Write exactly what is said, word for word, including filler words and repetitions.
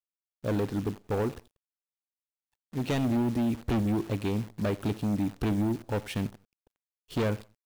a little bit bold. You can view the preview again by clicking the preview option here